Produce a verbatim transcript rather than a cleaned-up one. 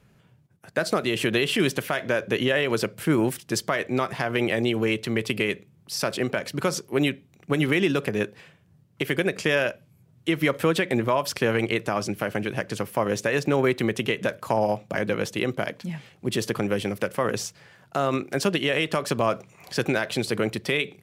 That's not the issue. The issue is the fact that the E I A was approved despite not having any way to mitigate such impacts. Because when you when you really look at it, if you're going to clear, if your project involves clearing eight thousand five hundred hectares of forest, there is no way to mitigate that core biodiversity impact, yeah. which is the conversion of that forest. Um, and so the E I A talks about certain actions they're going to take.